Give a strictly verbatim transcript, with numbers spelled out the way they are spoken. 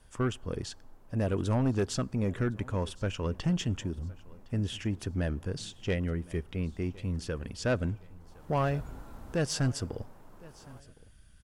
first place, and that it was only that something occurred to call special attention to them in the streets of Memphis, January fifteenth, eighteen seventy-seven, why, that's sensible.